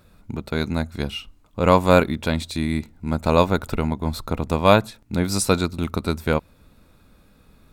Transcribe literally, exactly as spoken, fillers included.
bo to jednak, wiesz, rower i części metalowe, które mogą skorodować. No i w zasadzie to tylko te dwie